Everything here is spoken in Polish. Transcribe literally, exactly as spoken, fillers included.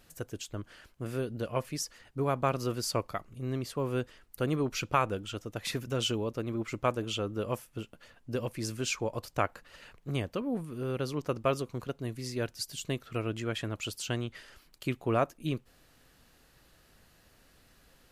estetycznym w The Office była bardzo wysoka. Innymi słowy, to nie był przypadek, że to tak się wydarzyło, to nie był przypadek, że The, Of- The Office wyszło od tak. Nie, to był rezultat bardzo konkretnej wizji artystycznej, która rodziła się na przestrzeni kilku lat i